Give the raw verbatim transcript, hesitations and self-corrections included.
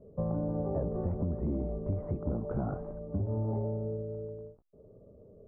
Entdecken Sie die Signum Class.